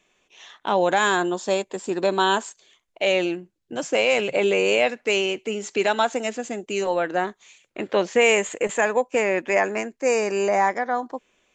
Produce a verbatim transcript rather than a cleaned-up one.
Ahora, no sé, te sirve más el, no sé, el, el leer, te, te inspira más en ese sentido, ¿verdad? Entonces, es algo que realmente le ha agarrado un poco.